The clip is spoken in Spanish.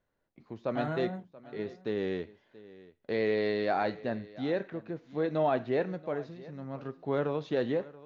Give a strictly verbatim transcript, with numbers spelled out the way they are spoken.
Y justamente, Ah, este, eh, a- antier creo que fue, no, ayer me parece, si no mal recuerdo, sí, ayer.